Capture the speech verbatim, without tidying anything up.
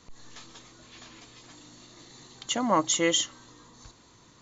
че молчишь